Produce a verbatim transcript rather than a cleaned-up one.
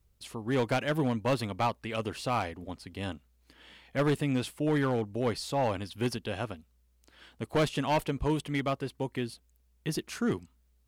for real got everyone buzzing about the other side once again. Everything this four-year-old boy saw in his visit to heaven. The question often posed to me about this book is, is it true?